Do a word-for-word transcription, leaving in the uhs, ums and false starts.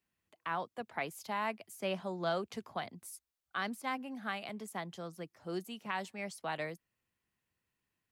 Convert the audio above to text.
Without the price tag, say hello to Quince. I'm snagging high-end essentials like cozy cashmere sweaters.